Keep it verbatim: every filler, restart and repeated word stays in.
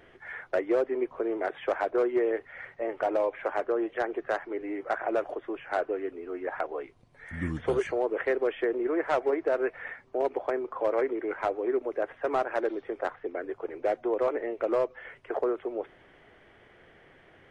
و یاد میکنیم از شهدای انقلاب، شهدای جنگ تحمیلی و علل خصوص شهدای نیروی هوایی. صبح شما بخیر باشه. نیروی هوایی در ما بخوایم کارهای نیروی هوایی رو مدت سه مرحله میتونیم تقسیم بندی کنیم. در دوران انقلاب که خودتون